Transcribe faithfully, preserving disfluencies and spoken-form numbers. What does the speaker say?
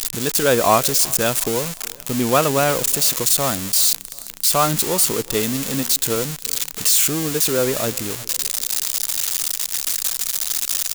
The literary artist, therefore, will be well aware of physical science, science also attaining in its turn its true literary ideal.